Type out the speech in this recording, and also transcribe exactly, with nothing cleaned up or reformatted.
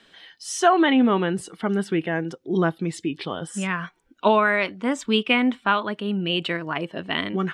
So many moments from this weekend left me speechless. Yeah. Or this weekend felt like a major life event. one